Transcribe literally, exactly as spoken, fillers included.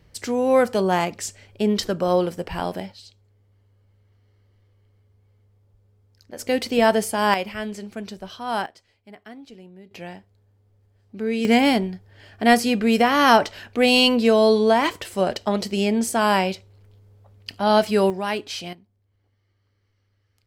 draw of the legs into the bowl of the pelvis. Let's go to the other side, hands in front of the heart in Anjali Mudra. Breathe in, and as you breathe out, bring your left foot onto the inside of your right shin.